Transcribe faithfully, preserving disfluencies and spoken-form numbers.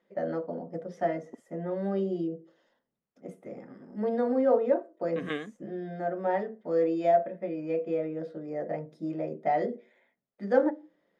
¿no? Como que tú sabes, este, no muy, este, muy, no muy obvio, Ujú. pues normal, podría, preferiría que ella viva su vida tranquila y tal. De todas maneras,